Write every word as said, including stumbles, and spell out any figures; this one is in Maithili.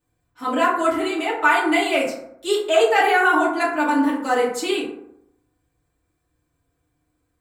हमरा कोठरीमे पानि नहि अछि। की एहि तरहेँ अहाँ होटलक प्रबंधन करैत छी?